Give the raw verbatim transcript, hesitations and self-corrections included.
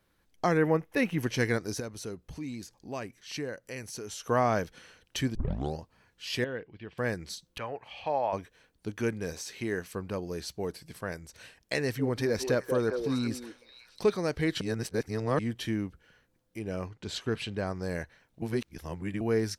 All right, everyone, thank you for checking out this episode. Please like, share, and subscribe to the channel. Share it with your friends. Don't hog the goodness here from Double A Sports with your friends. And if you want to take that step further, please click on that Patreon and this YouTube, you know, description down there. We'll make you ways.